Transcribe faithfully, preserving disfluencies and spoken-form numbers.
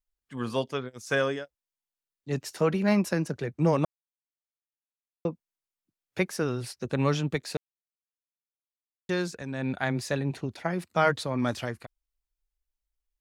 resulted in a sale yet? It's thirty-nine cents a click. No, not pixels, the conversion pixels. And then I'm selling through Thrive Cards on my Thrive card.